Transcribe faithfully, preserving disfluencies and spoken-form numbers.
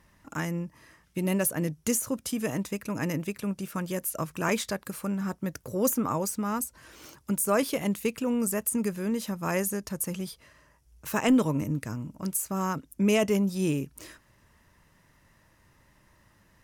ein, wir nennen das eine disruptive Entwicklung, eine Entwicklung, die von jetzt auf gleich stattgefunden hat mit großem Ausmaß. Und solche Entwicklungen setzen gewöhnlicherweise tatsächlich Veränderungen in Gang, und zwar mehr denn je.